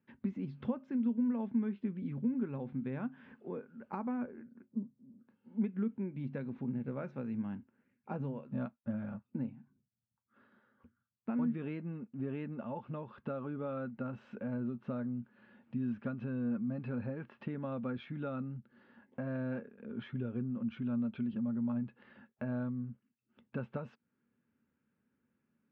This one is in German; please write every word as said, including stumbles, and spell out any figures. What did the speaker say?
bis ich trotzdem so rumlaufen möchte, wie ich rumgelaufen wäre, aber mit Lücken, die ich da gefunden hätte. Weißt du, was ich meine? Also, ja, ja, ja. Nee. Dann und wir reden, wir reden auch noch darüber, dass äh, sozusagen dieses ganze Mental Health Thema bei Schülern, äh, Schülerinnen und Schülern natürlich immer gemeint, ähm, dass das